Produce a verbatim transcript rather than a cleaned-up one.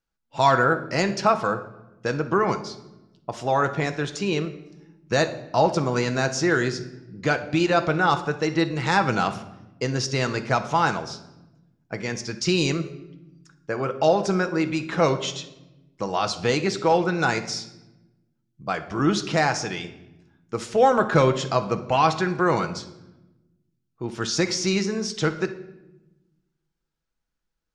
harder and tougher than the Bruins, a Florida Panthers team that ultimately in that series got beat up enough that they didn't have enough in the Stanley Cup Finals against a team that would ultimately be coached, the Las Vegas Golden Knights, by Bruce Cassidy, the former coach of the Boston Bruins, who for six seasons took the